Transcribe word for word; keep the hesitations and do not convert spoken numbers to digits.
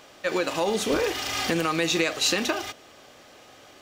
Out where the holes were, and then I measured out the centre.